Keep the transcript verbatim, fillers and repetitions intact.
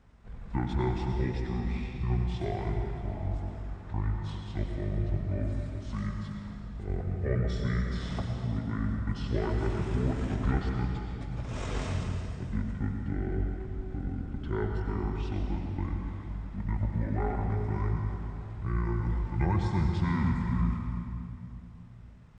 Does have some holsters inside for drinks, cell phones on both seats. Um, on the seats where they, they slide back and forth adjustment. I did put uh, the, the tabs there so that they would never blow out or anything. And the nice thing too, if you